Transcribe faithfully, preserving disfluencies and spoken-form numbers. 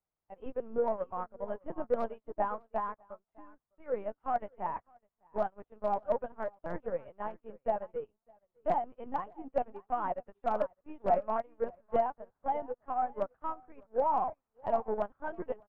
And even more remarkable is his ability to bounce back from two serious heart attacks, one which involved open heart surgery in nineteen seventy. Then, in nineteen seventy-five, at the Charlotte Speedway, Marty risked death and slammed his car into a concrete wall at over one hundred